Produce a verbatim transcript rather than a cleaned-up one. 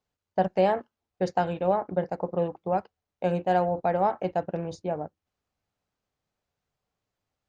Tartean, festa giroa, bertako produktuak, egitarau oparoa eta primizia bat.